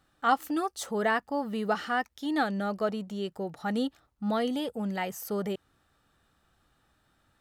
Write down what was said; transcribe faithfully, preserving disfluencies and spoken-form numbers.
आफ्नो छोराको विवाह किन नगरिदिएको भनी मैले उनलाई सोधेँ।